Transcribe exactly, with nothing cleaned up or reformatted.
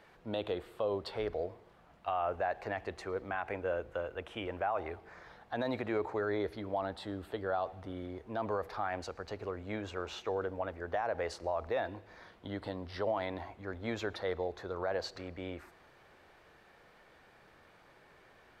make a faux table uh, that connected to it, mapping the, the, the key and value. And then you could do a query if you wanted to figure out the number of times a particular user stored in one of your database logged in. You can join your user table to the Redis D B.